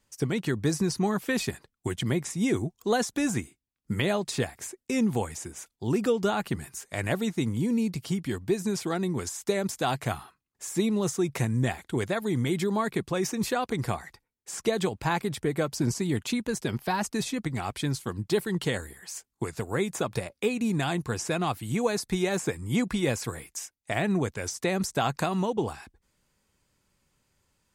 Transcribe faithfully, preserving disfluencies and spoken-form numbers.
to make your business more efficient, which makes you less busy. Mail checks, invoices, legal documents, and everything you need to keep your business running with Stamps dot com. Seamlessly connect with every major marketplace and shopping cart. Schedule package pickups and see your cheapest and fastest shipping options from different carriers. With rates up to eighty-nine percent off U S P S and U P S rates. And with the Stamps dot com mobile app.